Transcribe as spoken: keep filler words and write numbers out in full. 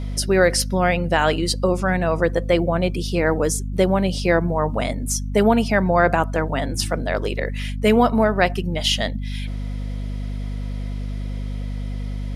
So we were exploring values over and over that they wanted to hear was they want to hear more wins. They want to hear more about their wins from their leader. They want more recognition.